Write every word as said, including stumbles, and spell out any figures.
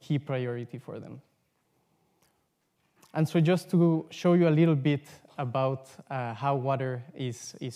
key priority for them. And so just to show you a little bit about uh, how water is, is